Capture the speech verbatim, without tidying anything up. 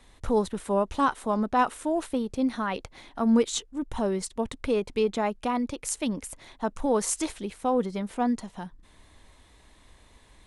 paused before a platform about four feet in height, on which reposed what appeared to be a gigantic sphinx, her paws stiffly folded in front of her.